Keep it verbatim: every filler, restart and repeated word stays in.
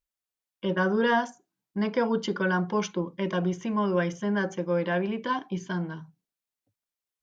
Hedaduraz, neke gutxiko lanpostu eta bizimodua izendatzeko erabilita izan da.